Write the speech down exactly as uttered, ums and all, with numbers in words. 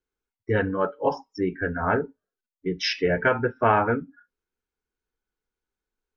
Der Nord-Ostsee-Kanal wird stärker befahren.